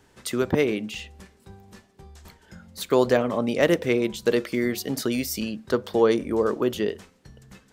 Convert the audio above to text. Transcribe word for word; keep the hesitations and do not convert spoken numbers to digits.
to a page. Scroll down on the edit page that appears until you see Deploy Your Widget.